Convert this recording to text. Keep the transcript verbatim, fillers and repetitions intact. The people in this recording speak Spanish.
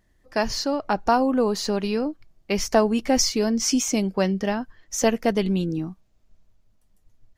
Caso a Paulo Osorio, esta ubicación sí se encuentra cerca del Miño.